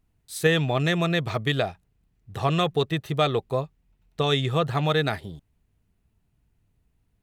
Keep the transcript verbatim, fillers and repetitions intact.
ସେ ମନେ ମନେ ଭାବିଲା, ଧନ ପୋତିଥିବା ଲୋକ, ତ ଇହଧାମରେ ନାହିଁ ।